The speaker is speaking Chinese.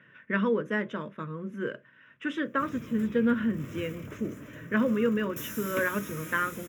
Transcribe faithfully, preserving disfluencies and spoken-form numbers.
然后我在找房子，就是当时其实真的很艰苦，然后我们又没有车，然后只能搭公